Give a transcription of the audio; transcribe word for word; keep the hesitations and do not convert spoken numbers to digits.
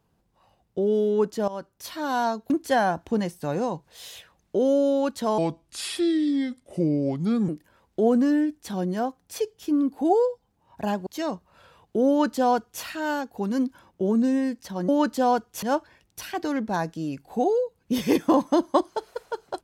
오저차 문자 보냈어요. 오저치고는 오늘 저녁 치킨고라고 죠. 오저차고는 오늘 저녁 오저차돌박이고 예요.